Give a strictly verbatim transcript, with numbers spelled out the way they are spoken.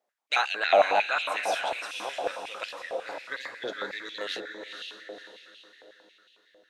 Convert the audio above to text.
Bah, là, alors l'appart, c'est le sujet. Je dois déménager.